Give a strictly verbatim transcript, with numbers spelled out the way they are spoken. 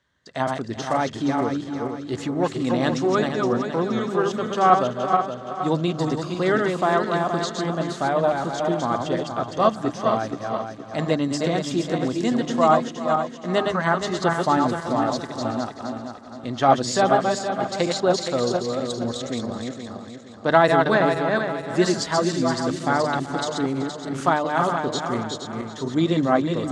After the try keyword. If you're working in Android or an earlier version of Java, you'll need to declare the file input stream and file output stream object above the try, and then instantiate them within the try, and then perhaps use a final clause to clean up. In Java seven, it takes less code, it's more streamlined. But either way, this is how you use the file input stream and file output streams to read and write both